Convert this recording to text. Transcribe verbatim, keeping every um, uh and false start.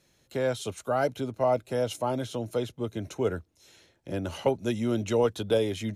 Subscribe to the podcast. Find us on Facebook and Twitter. And hope that you enjoy today as you